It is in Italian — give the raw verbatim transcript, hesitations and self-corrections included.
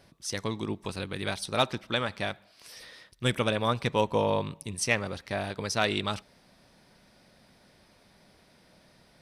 sia col gruppo sarebbe diverso. Tra l'altro il problema è che noi proveremo anche poco insieme, perché come sai Marco